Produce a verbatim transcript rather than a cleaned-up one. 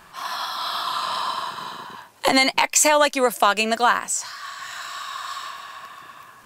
And then exhale like you were fogging the glass.